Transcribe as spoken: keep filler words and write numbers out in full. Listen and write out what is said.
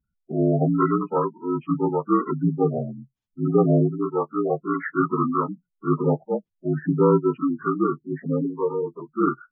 तो हम ले लेंगे शायद सीधा जाके दुर्गा भवन, दुर्गा भवन में जाके वहाँ पे स्टे करेंगे हम एक रात का, और सुबह जैसे उठेंगे तो स्नान वगैरह करके